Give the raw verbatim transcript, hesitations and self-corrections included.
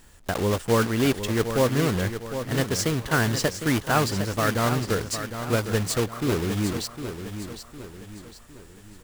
that will afford relief to your poor milliner, and at the same time set free thousands of our darling birds who have been so cruelly used.